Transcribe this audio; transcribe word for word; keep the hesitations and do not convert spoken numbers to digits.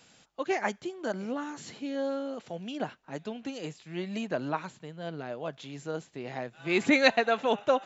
Okay, I think the last here for me lah. I don't think it's really the last dinner like what Jesus they have facing at the photo.